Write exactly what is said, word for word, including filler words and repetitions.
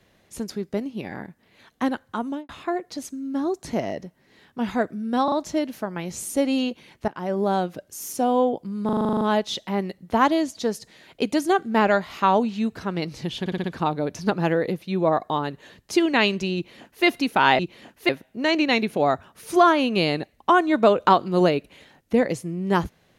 since we've been here. And uh, my heart just melted. My heart melted for my city that I love so much. And that is just, it does not matter how you come into Chicago. It does not matter if you are on two ninety, fifty-five, ninety, ninety-four, flying in on your boat out in the lake. There is nothing